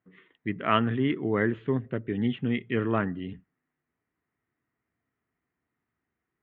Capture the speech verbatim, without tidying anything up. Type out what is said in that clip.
від Англії, Уельсу та Північної Ірландії.